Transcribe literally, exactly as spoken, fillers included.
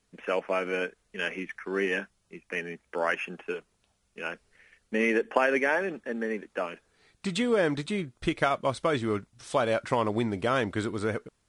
himself over, you know, his career. He's been an inspiration to, you know, many that play the game and, and many that don't. Did you um did you pick up? I suppose you were flat out trying to win the game because it was a